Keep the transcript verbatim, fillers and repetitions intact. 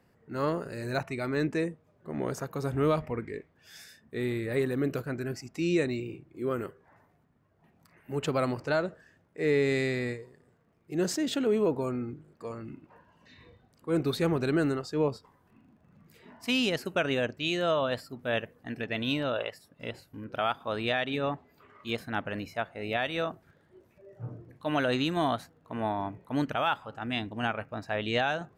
¿no? Eh, drásticamente, como esas cosas nuevas, porque eh, hay elementos que antes no existían y, y bueno, mucho para mostrar. Eh, y no sé, yo lo vivo con, con, con entusiasmo tremendo, no sé vos. Sí, es súper divertido, es súper entretenido, es, es un trabajo diario y es un aprendizaje diario. Como lo vivimos como, como un trabajo también, como una responsabilidad.